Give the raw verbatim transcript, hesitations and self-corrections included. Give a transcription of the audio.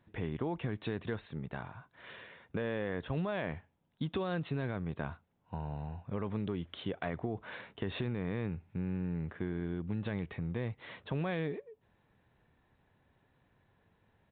페이로 결제해드렸습니다. 네, 정말 이 또한 지나갑니다. 어, 여러분도 익히 알고 계시는 음, 그 문장일 텐데 정말